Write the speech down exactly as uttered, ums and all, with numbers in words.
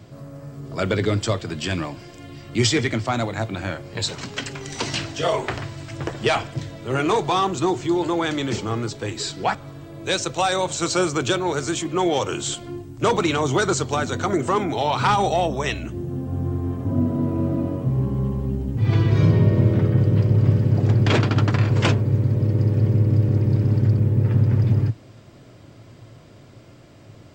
Well, I'd better go and talk to the general. You see if you can find out what happened to her. Yes, sir. Joe. Yeah? There are no bombs, no fuel, no ammunition on this base. What? Their supply officer says the general has issued no orders. Nobody knows where the supplies are coming from, or how, or when.